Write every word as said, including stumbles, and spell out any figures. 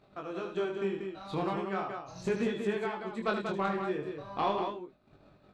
रजत जयंती सोनालिका से से गाँ कुची पाली छुपा है और